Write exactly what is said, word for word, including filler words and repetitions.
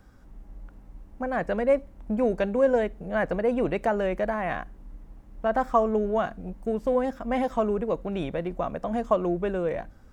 มันอาจจะไม่ได้อยู่กันด้วยเลยอาจจะไม่ได้อยู่ด้วยกันเลยก็ได้อะแล้วถ้าเขารู้อ่ะกูสู้ให้ไม่ให้เขารู้ดีกว่ากูหนีไปดีกว่าไม่ต้องให้เขารู้ไปเลยอ่ะ